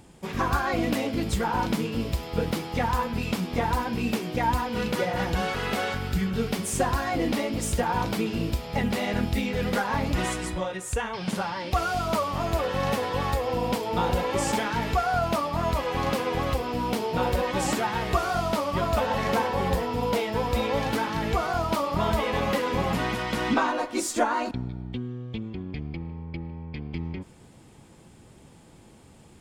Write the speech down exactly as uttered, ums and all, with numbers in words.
High and then you drop me, but you got me, you got me, you got me, yeah. You look inside and then you stop me, and then I'm feeling right. This is what it sounds like. Whoa, my lucky strike. Whoa, my lucky strike. Whoa, your body rocking and I'm feeling right. Whoa, one in a million, my lucky strike.